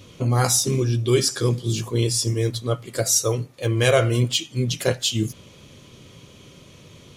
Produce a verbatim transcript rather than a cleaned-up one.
O máximo de dois campos de conhecimento na aplicação é meramente indicativo.